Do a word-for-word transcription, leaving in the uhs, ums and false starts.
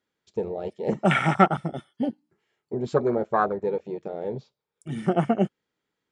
didn't like it. Which is something my father did a few times.